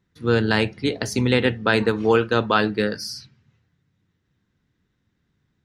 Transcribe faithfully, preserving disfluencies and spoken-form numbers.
These were likely assimilated by the Volga Bulgars.